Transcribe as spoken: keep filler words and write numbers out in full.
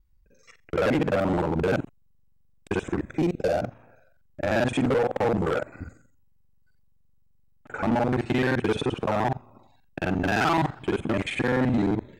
drag it down a little bit. Just repeat that as you go over it. Come over here just as well. And now, just make sure you